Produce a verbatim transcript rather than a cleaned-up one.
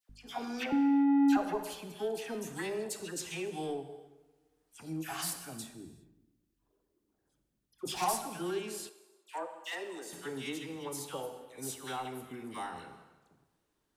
At what people can bring to the table when you ask them to. The possibilities are endless for engaging oneself in the surrounding food environment.